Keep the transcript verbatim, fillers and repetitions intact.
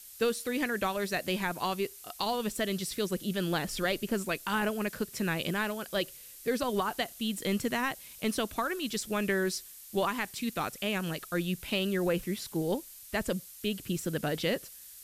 those three hundred dollars that they have obvi- all of a sudden just feels like even less, right? Because like, oh, I don't want to cook tonight, and I don't want, like, there's a lot that feeds into that. And so part of me just wonders, well, I have two thoughts. A, I'm like, are you paying your way through school? That's a big piece of the budget.